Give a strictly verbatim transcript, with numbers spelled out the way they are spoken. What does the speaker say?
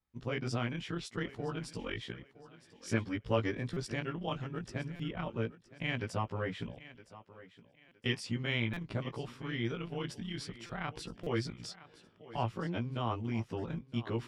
Play design ensures straightforward installation. Simply plug it into a standard one hundred ten volt outlet, and it's operational. It's humane and chemical-free that avoids the use of traps or poisons, offering a non-lethal and eco-friendly